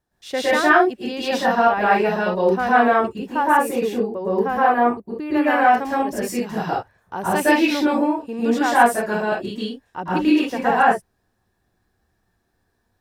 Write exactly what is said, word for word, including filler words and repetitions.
शशाङ्क इत्येषः प्रायः बौद्धानाम् इतिहासेषु बौद्धानाम् उत्पीडनार्थं प्रसिद्धः असहिष्णुः हिन्दुशासकः इति अभिलिखितः अस्ति।